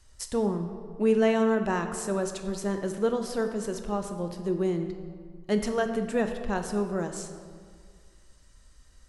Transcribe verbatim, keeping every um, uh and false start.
storm, we lay on our backs so as to present as little surface as possible to the wind, and to let the drift pass over us.